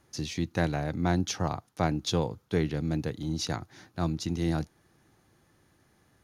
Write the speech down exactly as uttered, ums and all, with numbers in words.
持续带来 mantra 梵咒对人们的影响。那我们今天要